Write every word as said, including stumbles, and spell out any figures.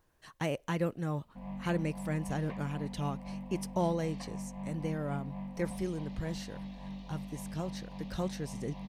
I, I don't know how to make friends. I don't know how to talk. It's all ages, and they're um, they're feeling the pressure of this culture. The culture is